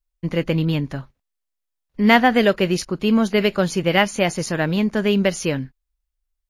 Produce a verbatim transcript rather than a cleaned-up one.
Entretenimiento. Nada de lo que discutimos debe considerarse asesoramiento de inversión.